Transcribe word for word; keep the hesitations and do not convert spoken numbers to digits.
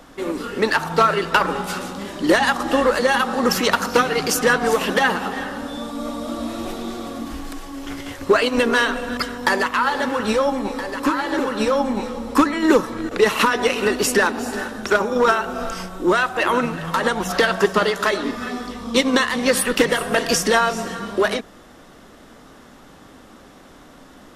من أخطار الأرض، لا أخطر لا أقول في أخطار الإسلام وحدها، وإنما العالم اليوم العالم اليوم كله بحاجة إلى الإسلام، فهو واقع على مفترق طريقين، إما أن يسلك درب الإسلام وإما